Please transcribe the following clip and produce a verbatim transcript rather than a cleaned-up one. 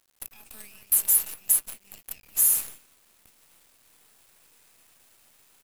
operating systems and Windows.